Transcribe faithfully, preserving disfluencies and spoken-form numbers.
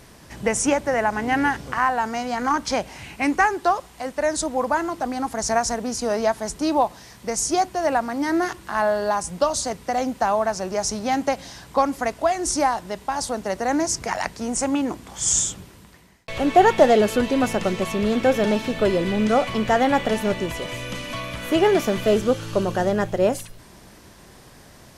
de siete de la mañana a la medianoche. En tanto, el tren suburbano también ofrecerá servicio de día festivo de siete de la mañana a las doce treinta horas del día siguiente, con frecuencia de paso entre trenes cada quince minutos. Entérate de los últimos acontecimientos de México y el mundo en Cadena tres Noticias. Síguenos en Facebook como Cadena tres,